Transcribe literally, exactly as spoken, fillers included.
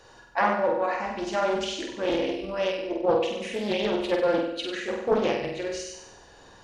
啊，我我还比较有体会，因为我我平时也有这个就是护眼的这个